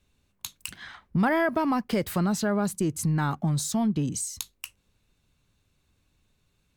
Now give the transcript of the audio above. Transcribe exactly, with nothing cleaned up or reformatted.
Mararaba market for Nasarawa State na on Sundays.